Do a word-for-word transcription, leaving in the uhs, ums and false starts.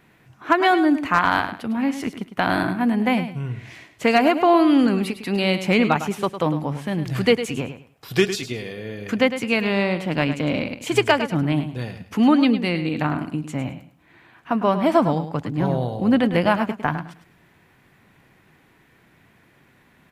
하면은 다 좀 할 수 있겠다 하는데 음. 제가 해본 음식 중에 제일 맛있었던 것은 부대찌개. 부대찌개. 부대찌개를 제가 이제 시집가기 전에 네. 부모님들이랑 이제 한번 해서 먹었거든요. 어. 오늘은 내가 하겠다.